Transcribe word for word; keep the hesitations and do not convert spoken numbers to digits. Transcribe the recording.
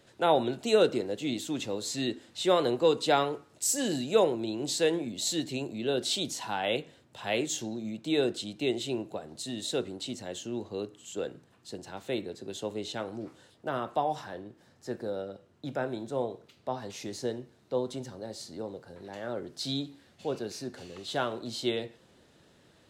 那我们的第二点的具体诉求是希望能够将自用民生与视听娱乐器材排除于第二级电信管制射频器材输入核准审查费的这个收费项目，那包含这个一般民众，包含学生都经常在使用的可能蓝牙耳机，或者是可能像一些